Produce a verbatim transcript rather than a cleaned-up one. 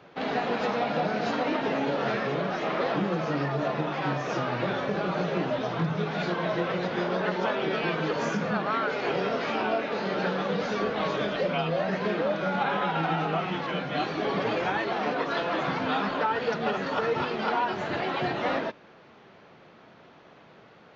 Italia per sei